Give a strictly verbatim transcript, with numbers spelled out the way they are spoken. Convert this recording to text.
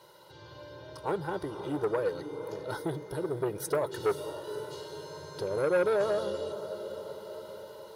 I'm happy either way. Like, better than being stuck, but... Da-da-da-da!